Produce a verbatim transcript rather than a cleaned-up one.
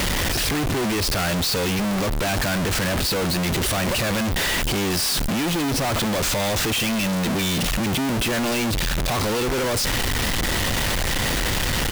three previous times, so you can look back on different episodes and you can find Kevin. He's usually we talk to him about fall fishing, and we, we do generally talk a little bit about